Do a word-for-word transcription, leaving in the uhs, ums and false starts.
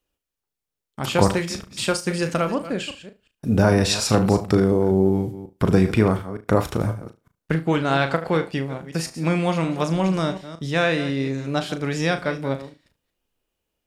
А сейчас ты, сейчас ты где-то работаешь? Да, я сейчас работаю, продаю пиво крафтовое. Прикольно, а какое пиво? То есть мы можем, возможно, я и наши друзья как бы